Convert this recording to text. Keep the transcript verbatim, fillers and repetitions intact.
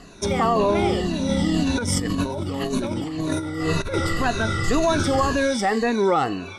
Follow the simple golden rule. Each brother, do unto others and then run.